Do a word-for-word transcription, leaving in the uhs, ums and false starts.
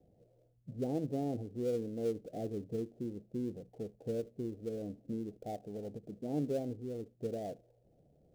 John Brown has really emerged as a go-to receiver. Of course, Crabtree is there and Snead has popped a little bit, but John Brown has really stood out.